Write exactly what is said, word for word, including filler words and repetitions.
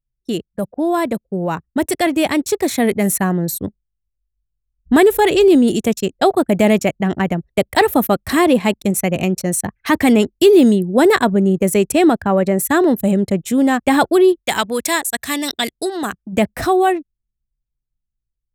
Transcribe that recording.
ke ga kowa da kowa matuƙar dai an cika sharuɗan samun su. Manufar ilimi ita ce ɗaukaka darajar ɗan adam da ƙarfafa kare haƙƙinsa da ‘yancinsa. Hakanan ilimi wani abu ne da zai taimaka wajen samun fahimtar juna da haƙuri da abota tsakanin al'umma da kawar